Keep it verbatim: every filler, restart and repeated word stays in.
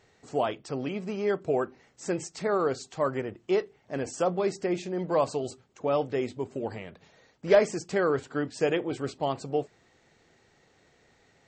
flight to leave the airport since terrorists targeted it and a subway station in Brussels twelve days beforehand. The ISIS terrorist group said it was responsible